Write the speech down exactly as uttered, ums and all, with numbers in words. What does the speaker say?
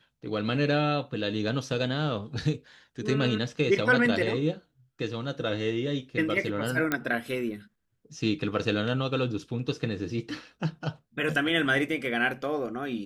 De igual manera, pues la liga nos ha ganado. ¿Tú te Mm, imaginas que sea una virtualmente, ¿no? tragedia? Que sea una tragedia y que el Tendría que pasar Barcelona, una tragedia. sí, que el Barcelona no haga los dos puntos que necesita. Pero también el Madrid tiene que ganar todo, ¿no? Y